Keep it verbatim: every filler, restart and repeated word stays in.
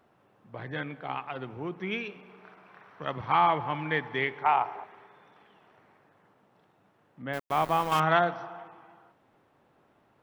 भजन का अद्भुत ही प्रभाव हमने देखा। मैं बाबा महाराज